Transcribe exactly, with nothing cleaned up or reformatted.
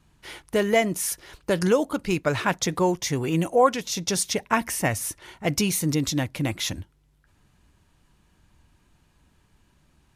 The lengths that local people had to go to in order to just to access a decent internet connection.